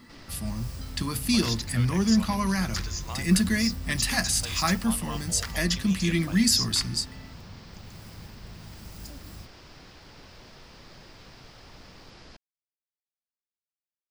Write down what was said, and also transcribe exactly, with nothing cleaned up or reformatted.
to a field in northern Colorado to integrate and test high-performance edge computing resources